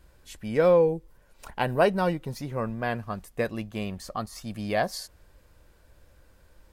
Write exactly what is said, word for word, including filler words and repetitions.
H B O. And right now you can see her on Manhunt: Deadly Games on C B S.